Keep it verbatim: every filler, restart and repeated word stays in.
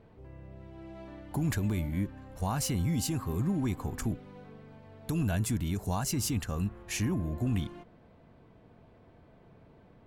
宫城位于华县玉新河入卫口处，东南距离华县县城十五公里。